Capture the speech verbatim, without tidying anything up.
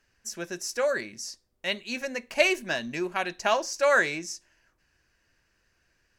with its stories. And even the cavemen knew how to tell stories.